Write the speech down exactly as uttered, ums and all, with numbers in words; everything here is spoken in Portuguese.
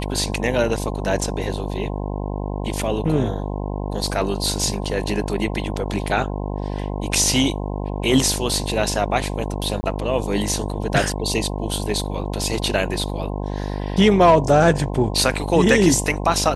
tipo assim, que nem a galera da faculdade saber resolver. E falo Hum. com, com os calouros assim que a diretoria pediu pra aplicar. E que se eles fossem tirar assim, abaixo de quarenta por cento da prova, eles são convidados pra ser expulsos da escola, pra se retirarem da escola. Que maldade, pô. Só que o Coltec E eles têm que passar,